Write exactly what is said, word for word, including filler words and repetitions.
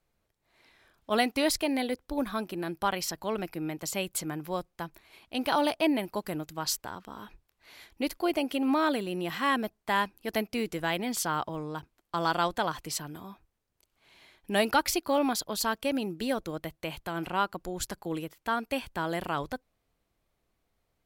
Olen työskennellyt puunhankinnan parissa kolmekymmentäseitsemän vuotta, enkä ole ennen kokenut vastaavaa. Nyt kuitenkin maalilinja häämöttää, joten tyytyväinen saa olla, Ala Rautalahti sanoo. Noin kaksi kolmasosaa Kemin biotuotetehtaan raakapuusta kuljetetaan tehtaalle rauta